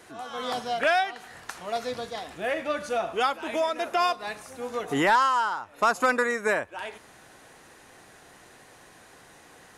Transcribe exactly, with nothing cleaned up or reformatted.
बढ़िया sir. Great. थोड़ा सा ही बचा है। Very good sir. You have to go on the top. That's too good. Yeah, first one to reach there. Right.